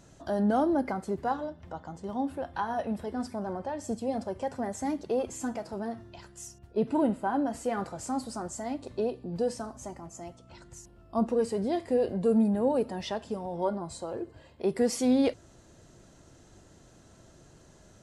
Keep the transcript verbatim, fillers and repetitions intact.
Un homme, quand il parle, pas quand il ronfle, a une fréquence fondamentale située entre quatre-vingt-cinq et cent quatre-vingts hertz. Et pour une femme, c'est entre cent soixante-cinq et deux cent cinquante-cinq hertz. On pourrait se dire que Domino est un chat qui ronronne en sol, et que si